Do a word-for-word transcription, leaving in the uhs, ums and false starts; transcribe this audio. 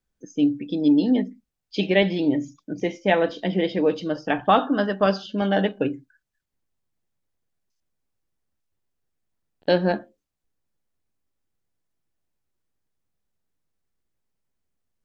assim, pequenininhas, tigradinhas. Não sei se ela, a Júlia chegou a te mostrar foto, mas eu posso te mandar depois. Aham.